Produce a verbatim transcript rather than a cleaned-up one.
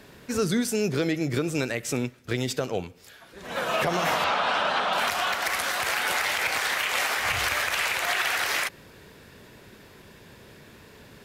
Diese süßen, grimmigen, grinsenden Echsen bringe ich dann um. Kann man...